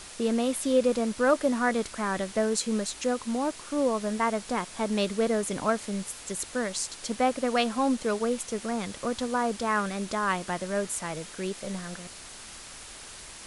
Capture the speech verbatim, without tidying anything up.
The emaciated and broken-hearted crowd of those whom a stroke more cruel than that of death had made widows and orphans dispersed, to beg their way home through a wasted land, or to lie down and die by the roadside of grief and hunger.